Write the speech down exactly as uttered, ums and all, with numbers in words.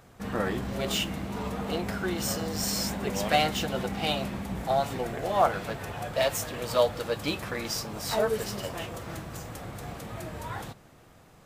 right? Which increases the expansion of the paint on the water, but that's the result of a decrease in the surface tension.